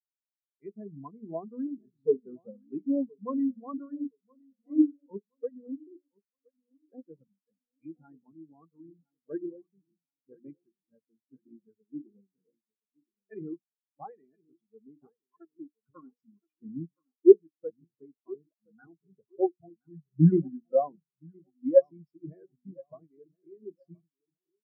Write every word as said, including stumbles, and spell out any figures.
anti-money laundering. So there's a legal money laundering or regulation. That doesn't make sense. Anti-money laundering regulation that makes it that there should be there's a legal way to do it. Anywho, Binance, which is a major cryptocurrency exchange, is expected to face fines amounting to four point three billion dollars. The S E C has accused Binance and its